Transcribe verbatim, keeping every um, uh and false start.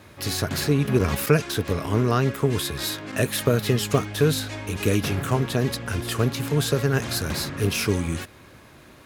To succeed with our flexible online courses, expert instructors, engaging content and twenty-four seven access ensure you